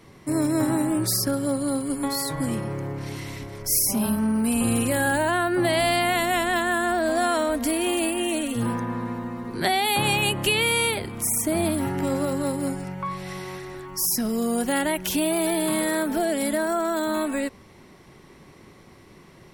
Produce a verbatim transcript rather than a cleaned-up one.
So sweet, sing me a melody, make it simple so that I can put it on.